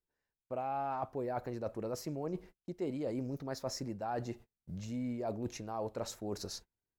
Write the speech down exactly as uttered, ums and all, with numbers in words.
para apoiar a candidatura da Simone, que teria aí muito mais facilidade de aglutinar outras forças.